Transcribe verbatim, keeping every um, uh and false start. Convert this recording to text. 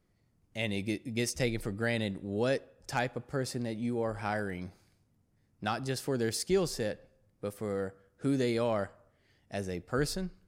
and it, get, it gets taken for granted what type of person that you are hiring, not just for their skill set, but for who they are as a person